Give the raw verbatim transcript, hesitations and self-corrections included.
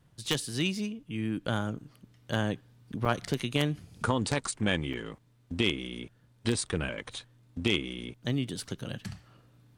It's just as easy. You uh, uh, right-click again. Context menu. D. Disconnect. D. And you just click on it.